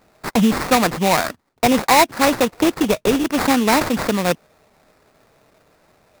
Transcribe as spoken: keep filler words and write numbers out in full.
I need so much more. And it's all priced at fifty to eighty percent less than similar